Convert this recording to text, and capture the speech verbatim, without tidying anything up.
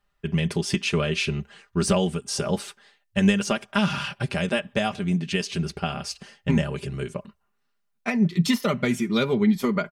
mental situation resolve itself. And then it's like, ah, okay, that bout of indigestion has passed and now we can move on. And just on a basic level, when you talk about